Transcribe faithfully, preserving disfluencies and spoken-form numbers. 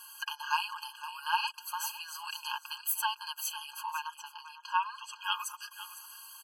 ein High- und ein Lowlight, was wir so in der Adventszeit, in der bisherigen Vorweihnachtszeit erlebt haben. So zum Jahresabschluss.